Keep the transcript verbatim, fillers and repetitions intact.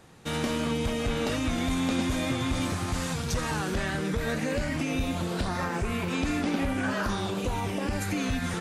Jangan berhenti, hari ini kita pasti